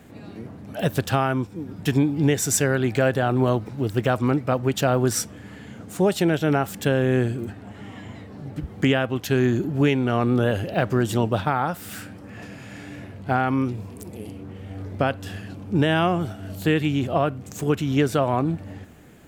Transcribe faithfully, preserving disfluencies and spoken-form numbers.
at the time didn't necessarily go down well with the government, but which I was fortunate enough to be able to win on the Aboriginal behalf. Um, but now, thirty odd, forty years on,